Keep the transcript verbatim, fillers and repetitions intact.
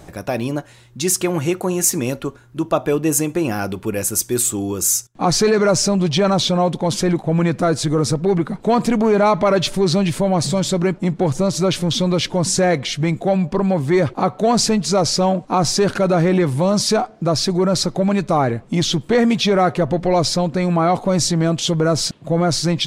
Catarina diz que é um reconhecimento do papel desempenhado por essas pessoas. A celebração do Dia Nacional do Conselho Comunitário de Segurança Pública contribuirá para a difusão de informações sobre a importância das funções das CONSEGs, bem como promover a conscientização acerca da relevância da segurança comunitária. Isso permitirá que a população tenha um maior conhecimento sobre as, como essas entidades